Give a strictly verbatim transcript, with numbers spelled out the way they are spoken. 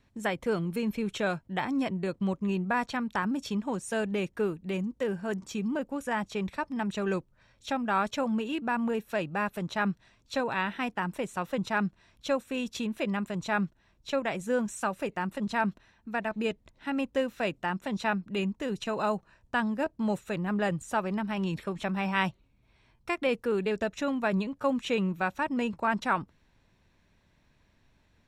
Giải thưởng VinFuture đã nhận được một nghìn ba trăm tám mươi chín hồ sơ đề cử đến từ hơn chín mươi quốc gia trên khắp năm châu lục, trong đó châu Mỹ ba mươi phẩy ba phần trăm, châu Á hai mươi tám phẩy sáu phần trăm, châu Phi chín phẩy năm phần trăm, châu Đại Dương sáu phẩy tám phần trăm và đặc biệt hai mươi tư phẩy tám phần trăm đến từ châu Âu, tăng gấp một phẩy năm lần so với năm hai nghìn không trăm hai mươi hai. Các đề cử đều tập trung vào những công trình và phát minh quan trọng